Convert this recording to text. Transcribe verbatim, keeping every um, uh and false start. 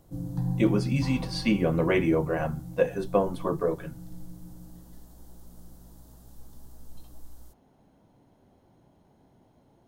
It was easy to see on the radiogram that his bones were broken.